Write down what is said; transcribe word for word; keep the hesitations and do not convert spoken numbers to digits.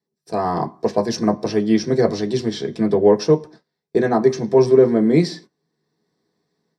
θα προσπαθήσουμε να προσεγγίσουμε και θα προσεγγίσουμε σε εκείνο το workshop, είναι να δείξουμε πώς δουλεύουμε εμείς